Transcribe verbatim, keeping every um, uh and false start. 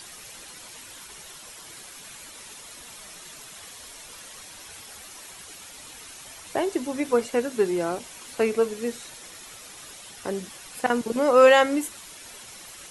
Bence bu bir başarıdır ya. Sayılabilir. Hani sen bunu öğrenmişsin.